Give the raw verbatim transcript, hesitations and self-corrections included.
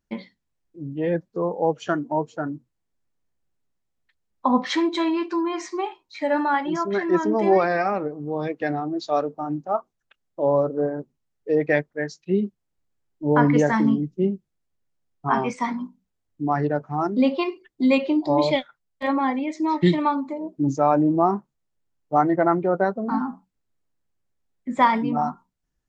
ये तो option option option चाहिए तुम्हें? इसमें शर्म आ रही है इसमें ऑप्शन इसमें मांगते वो हुए? है यार, वो है क्या नाम है, शाहरुख खान था और एक एक्ट्रेस थी, वो इंडिया की पाकिस्तानी। नहीं थी। हाँ, पाकिस्तानी। माहिरा खान। लेकिन लेकिन तुम्हें और शर्म आ रही है इसमें ऑप्शन मांगते हुए? जालिमा। रानी का नाम क्या बताया तुमने? हाँ, ना, जालिमा।